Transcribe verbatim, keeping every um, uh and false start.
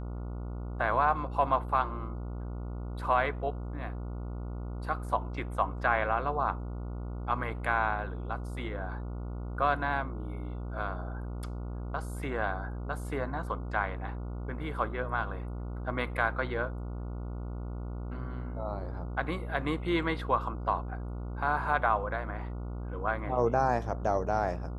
แต่ว่าพอมาฟังช้อยปุ๊บเนี่ยชักสองจิตสองใจแล้วระหว่างอเมริกาหรือรัสเซียก็น่ามีเอ่อรัสเซียรัสเซียน่าสนใจนะพื้นที่เขาเยอะมากเลยอเมริกาก็เยอะอืมใช่ครับอันนี้อันนี้พี่ไม่ชัวร์คำตอบอะถ้าถ้าเดาได้ไหมหรือว่าไงเดาได้ครับเดาได้ครับ